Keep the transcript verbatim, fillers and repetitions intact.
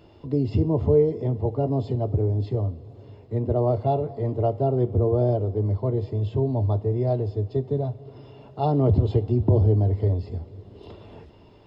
Lo que hicimos fue enfocarnos en la prevención, en trabajar, en tratar de proveer de mejores insumos, materiales, etcétera, a nuestros equipos de emergencia.